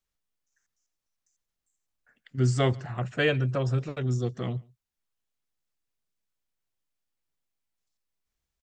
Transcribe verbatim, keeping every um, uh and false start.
بالظبط، حرفيا ده انت وصلت لك بالظبط اه.